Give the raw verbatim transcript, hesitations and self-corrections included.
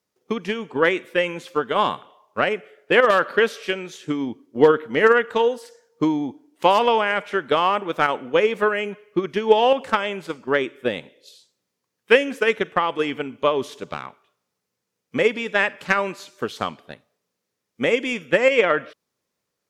who do great things for God, right? There are Christians who work miracles, who follow after God without wavering, who do all kinds of great things. Things they could probably even boast about. Maybe that counts for something. Maybe they are